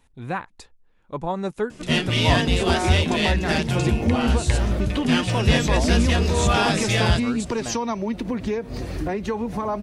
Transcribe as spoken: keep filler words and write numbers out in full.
that upon the thirteenth of August, tudo isso fazer sozinho, uma questão que impressiona muito porque a gente ouviu falar